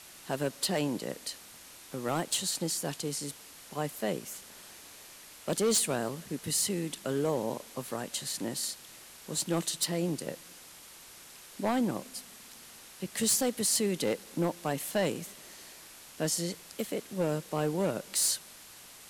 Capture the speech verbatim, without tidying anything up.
have obtained it. A righteousness that is, is by faith. But Israel, who pursued a law of righteousness, was not attained it. Why not? Because they pursued it not by faith, but as if it were by works.